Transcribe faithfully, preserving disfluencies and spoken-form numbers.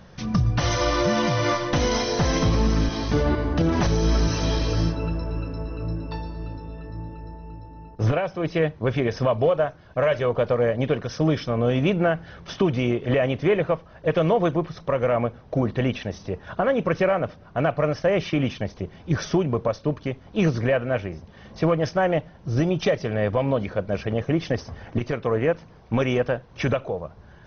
Здравствуйте, в эфире «Свобода», радио, которое не только слышно, но и видно. В студии Леонид Велихов. Это новый выпуск программы «Культ личности». Она не про тиранов, она про настоящие личности, их судьбы, поступки, их взгляды на жизнь. Сегодня с нами замечательная во многих отношениях личность, литературовед Мариэтта Чудакова.